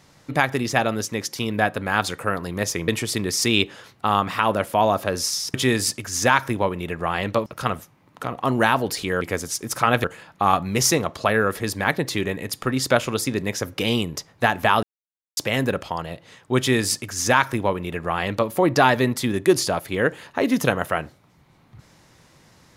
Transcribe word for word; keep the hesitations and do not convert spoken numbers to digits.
impact that he's had on this Knicks team that the Mavs are currently missing. Interesting to see um, how their fall off has, which is exactly what we needed, Ryan, but kind of kind of unraveled here because it's it's kind of uh, missing a player of his magnitude, and it's pretty special to see the Knicks have gained that value, expanded upon it, which is exactly what we needed, Ryan. But before we dive into the good stuff here, how you do today, my friend?